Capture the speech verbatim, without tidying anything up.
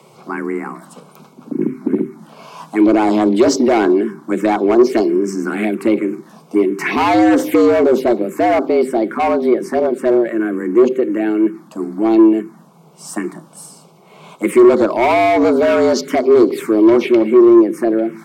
my reality. And what I have just done with that one sentence is I have taken the entire field of psychotherapy, psychology, et cetera, et cetera, and I've reduced it down to one sentence. If you look at all the various techniques for emotional healing, et cetera,